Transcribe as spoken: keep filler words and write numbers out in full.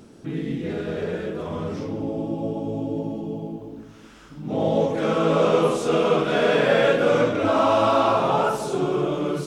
Priait un jour, mon cœur serait